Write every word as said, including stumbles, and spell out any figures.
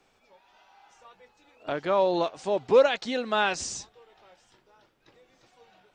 A goal for Burak Yilmaz.